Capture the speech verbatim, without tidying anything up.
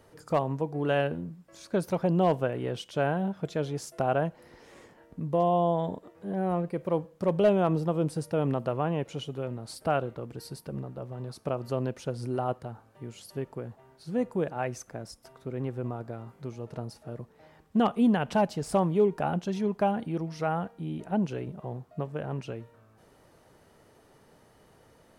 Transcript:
kropka com w ogóle wszystko jest trochę nowe jeszcze, chociaż jest stare, bo ja takie pro, problemy mam z nowym systemem nadawania i przeszedłem na stary, dobry system nadawania, sprawdzony przez lata, już zwykły, zwykły Icecast, który nie wymaga dużo transferu. No i na czacie są Julka, cześć Julka, i Róża, i Andrzej, o, nowy Andrzej.